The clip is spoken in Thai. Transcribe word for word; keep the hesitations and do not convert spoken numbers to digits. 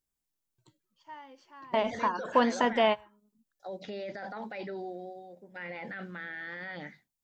ใช่ใช่ใช่ไม่ได้ค่ะ ควรจดหมายแสดง โอเคจะต้องไปดูคุณมายแนะนำมา